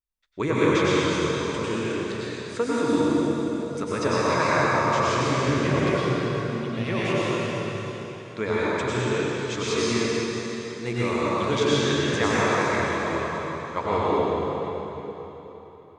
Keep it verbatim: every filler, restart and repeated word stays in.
我也没有什么意思，就是分组怎么讲太是没有你没有什么。对啊，就是首先那个一个是家人，然后。